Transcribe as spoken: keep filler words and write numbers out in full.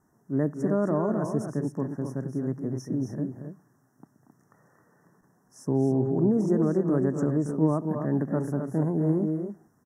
Lecturer और assistant professor की vacancy है। सो उन्नीस जनवरी दो हज़ार चौबीस को आप अटेंड कर सकते हैं ये